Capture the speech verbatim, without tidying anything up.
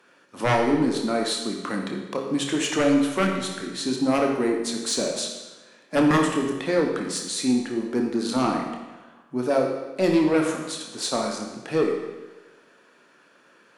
The volume is nicely printed, but Mister Strang's frontispiece is not a great success, and most of the tailpieces seem to have been designed without any reference to the size of the pig.